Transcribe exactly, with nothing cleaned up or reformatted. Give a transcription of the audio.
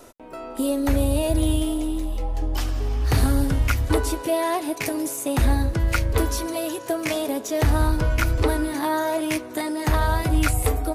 ये मेरी हाँ, मुझे प्यार है तुमसे हाँ, तुझ में ही तो मेरा जहाँ, मनहारी तन्हारी